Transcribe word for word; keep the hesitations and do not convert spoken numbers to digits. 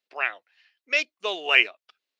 Brown. Make the layup.